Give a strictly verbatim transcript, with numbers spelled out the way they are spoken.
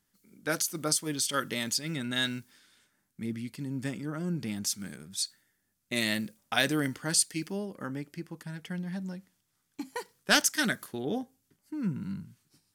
that's the best way to start dancing. And then maybe you can invent your own dance moves and either impress people or make people kind of turn their head like, that's kind of cool. Hmm.